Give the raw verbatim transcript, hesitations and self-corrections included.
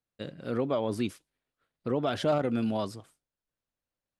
ربع وظيفة، ربع شهر من موظف.